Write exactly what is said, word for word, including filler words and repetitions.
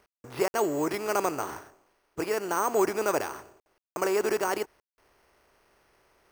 ജനം ഒരുങ്ങണമെന്നാ. പ്രിയരെ, നാം ഒരുങ്ങുന്നവരാ. നമ്മൾ ഏതൊരു കാര്യം